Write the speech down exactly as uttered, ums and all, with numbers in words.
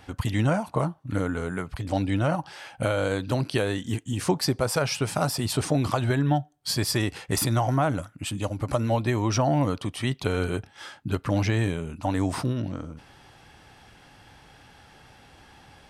le prix d'une heure, quoi, le, le, le prix de vente d'une heure. Euh, donc, il, il, il faut que ces passages se fassent et ils se font graduellement. C'est, c'est, et c'est normal. Je veux dire, on peut pas demander aux gens euh, tout de suite euh, de plonger euh, dans les hauts fonds. Euh.